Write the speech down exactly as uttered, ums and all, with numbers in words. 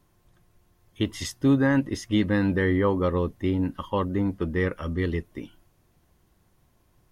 Each student is given their yoga routine according to their ability.